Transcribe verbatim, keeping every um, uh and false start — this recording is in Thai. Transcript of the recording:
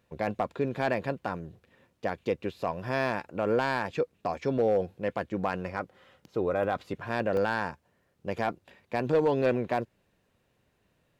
การปรับขึ้นค่าแรงขั้นต่ำจาก เจ็ดจุดสองห้า ดอลลาร์ต่อชั่วโมงในปัจจุบันนะครับสู่ระดับสิบห้าดอลลาร์นะครับการเพิ่มวงเงินการ